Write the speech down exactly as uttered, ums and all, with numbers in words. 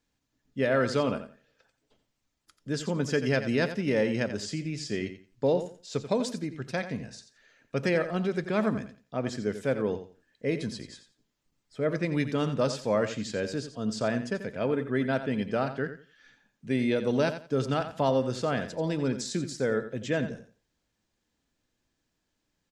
Yeah, Arizona. This woman said you have the F D A, you have the C D C, both supposed to be protecting us, but they are under the government. Obviously, they're federal agencies. So everything we've done thus far, she says, is unscientific. I would agree, not being a doctor. The, uh, the left does not follow the science, only when it suits their agenda.